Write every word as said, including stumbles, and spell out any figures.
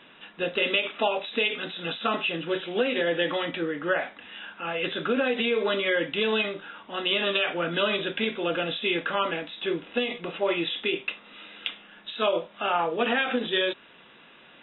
that they make false statements and assumptions, which later they're going to regret. Uh, it's a good idea when you're dealing on the internet where millions of people are going to see your comments to think before you speak. So uh, what happens is